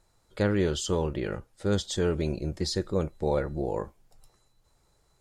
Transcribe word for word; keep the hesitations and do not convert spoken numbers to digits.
Carrier soldier, first serving in the Second Boer War.